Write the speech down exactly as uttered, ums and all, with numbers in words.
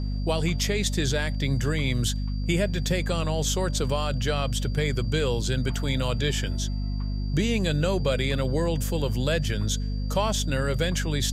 While he chased his acting dreams, he had to take on all sorts of odd jobs to pay the bills in between auditions. Being a nobody in a world full of legends, Costner eventually